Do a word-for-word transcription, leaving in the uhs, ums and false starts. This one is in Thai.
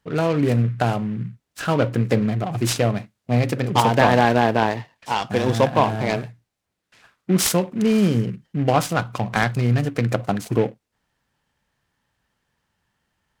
เล่าเรียงตามเข้าแบบเต็มๆไหมแบบออฟฟิเชียลไหมงั้นก็จะเป็นอุศบได้ได้ได้ได้อ่าเป็นอุศบก่อนงั้นอุศบนี่บอสหลักของอาร์คนี้น่าจะเป็นกัปตันคุโระ